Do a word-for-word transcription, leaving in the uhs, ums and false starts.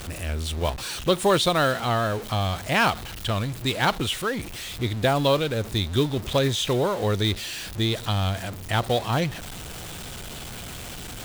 as well. Look for us on our, our uh, app, Tony. The app is free. You can download it at the Google Play Store or the, the uh, Apple i